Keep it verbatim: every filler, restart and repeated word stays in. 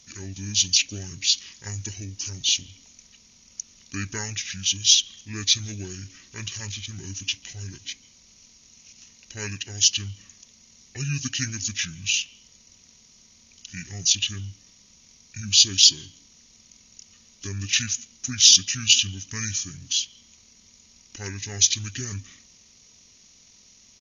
the elders and scribes, and the whole council. They bound Jesus, led him away, and handed him over to Pilate. Pilate asked him, "Are you the king of the Jews?" He answered him, "You say so." Then the chief priests accused him of many things. Pilate asked him again,